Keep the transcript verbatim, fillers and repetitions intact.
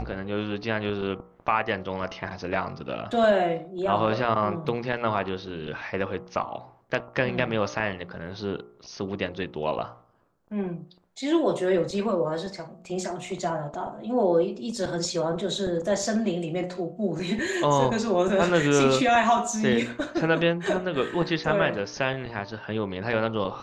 可能就是经常就是八点钟了，天还是亮着的。对，一样的。然后像冬天的话，就是黑的会早，但更应该没有三点，可能是四五点最多了。嗯，其实我觉得有机会，我还是想挺想去加拿大的，因为我一一直很喜欢就是在森林里面徒步，这个是我的兴趣爱好之一。对，他那边他那个落基山脉的山还是很有名，他有那种